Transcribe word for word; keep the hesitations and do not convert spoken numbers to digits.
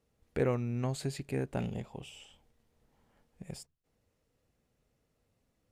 pero no sé si quede tan lejos. Es-